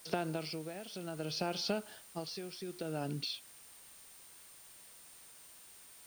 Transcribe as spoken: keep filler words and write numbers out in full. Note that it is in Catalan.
estàndards oberts en adreçar-se als seus ciutadans.